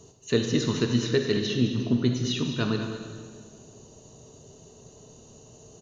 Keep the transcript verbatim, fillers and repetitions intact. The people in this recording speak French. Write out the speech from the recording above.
Celles-ci sont satisfaites à l'issue d'une compétition permettant